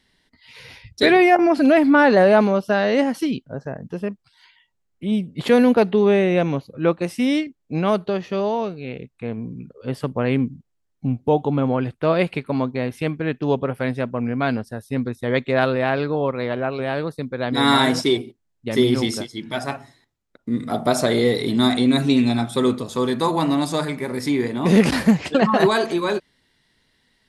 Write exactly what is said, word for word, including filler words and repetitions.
Pero Sí, digamos, no es mala, digamos, o sea, es así, o sea, entonces, y yo nunca tuve, digamos, lo que sí noto yo, que, que eso por ahí un poco me molestó, es que como que siempre tuvo preferencia por mi hermano, o sea, siempre si había que darle algo o regalarle algo, siempre era a mi ay, hermano sí, y a mí sí, sí, sí, nunca. sí, pasa, mm, pasa y, y no, y no es lindo en absoluto, sobre todo cuando no sos el que recibe, ¿no? Pero no, igual, igual.